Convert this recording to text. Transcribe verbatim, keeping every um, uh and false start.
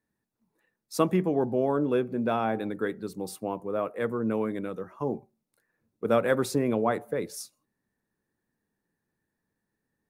Some people were born, lived, and died in the Great Dismal Swamp without ever knowing another home, without ever seeing a white face.